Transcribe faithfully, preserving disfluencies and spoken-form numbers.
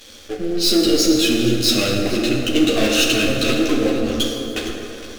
sind das natürlich Zahlen getippt und aufsteigend dann gewonnen hat.